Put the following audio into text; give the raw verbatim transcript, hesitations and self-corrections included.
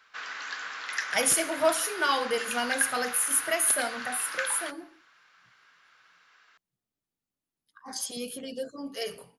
Aí chega o roxinol deles lá na escola de se expressando, não tá se expressando. A tia que lida com,